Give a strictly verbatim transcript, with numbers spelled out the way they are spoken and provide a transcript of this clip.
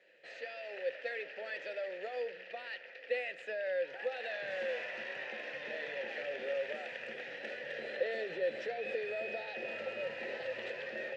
Show with thirty points are the Robot Dancers Brothers. There you go, Robot. Here's your trophy, Robot.